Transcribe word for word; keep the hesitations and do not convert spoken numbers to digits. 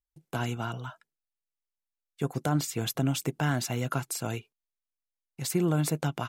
taivaalla. Joku tanssijoista nosti päänsä ja katsoi. Ja silloin se tapa,